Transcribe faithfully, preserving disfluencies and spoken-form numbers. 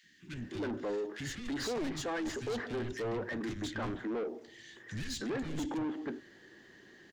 tempo before we charge off the floor and it becomes low. This is because